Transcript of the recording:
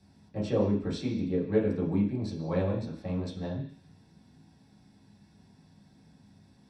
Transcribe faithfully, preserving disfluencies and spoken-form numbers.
And shall we proceed to get rid of the weepings and wailings of famous men?